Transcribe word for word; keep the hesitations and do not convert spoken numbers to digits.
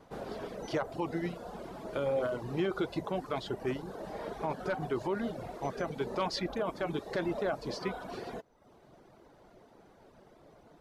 qui a produit euh, mieux que quiconque dans ce pays en termes de volume, en termes de densité, en termes de qualité artistique.